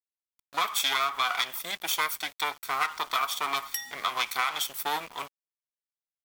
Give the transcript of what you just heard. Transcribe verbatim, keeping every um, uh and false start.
Loggia war ein vielbeschäftigter Charakterdarsteller im amerikanischen Film und